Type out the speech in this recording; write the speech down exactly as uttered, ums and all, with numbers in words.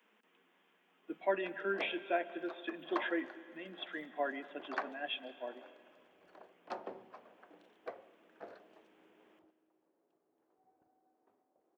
The party encouraged its activists to infiltrate mainstream parties such as the National Party.